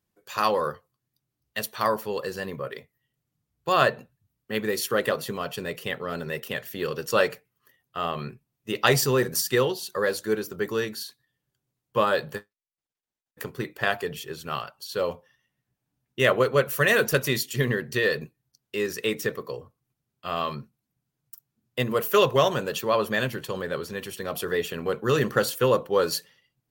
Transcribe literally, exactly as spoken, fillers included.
power, as powerful as anybody, but maybe they strike out too much and they can't run and they can't field. It's like um, the isolated skills are as good as the big leagues, but the complete package is not. So yeah, what, what Fernando Tatis Junior did is atypical. Um, and what Philip Wellman, the Chihuahuas manager, told me that was an interesting observation. What really impressed Philip was